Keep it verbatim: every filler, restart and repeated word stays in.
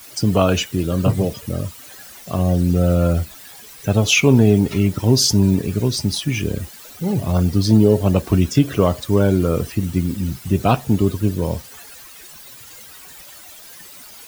zum Beispiel an der Woche, ne? Und äh, das ist schon ein, ein großen, ein großen Sujet. Oh. Und da sind ja auch an der Politik aktuell äh, viele De- Debatten darüber.